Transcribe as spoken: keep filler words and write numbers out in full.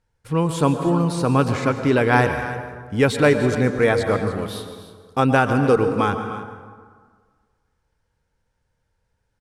आफ्नो सम्पूर्ण समझ शक्ति लगाएर यसलाई बुझ्ने प्रयास गर्नुहोस्, अन्धाधुन्ध रूपमा